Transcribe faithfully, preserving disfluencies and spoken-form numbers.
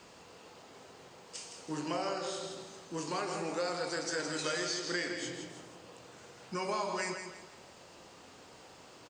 Os mais, os mais vulgares até servem para esses presos. Não há alguém